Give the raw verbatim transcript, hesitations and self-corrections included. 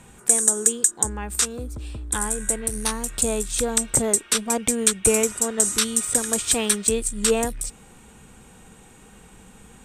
family, all my friends. I better not catch on, cause if I do, there's gonna be so much changes. Yeah.